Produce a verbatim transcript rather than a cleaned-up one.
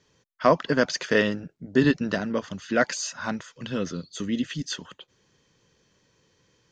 Haupterwerbsquellen bildeten der Anbau von Flachs, Hanf und Hirse sowie die Viehzucht.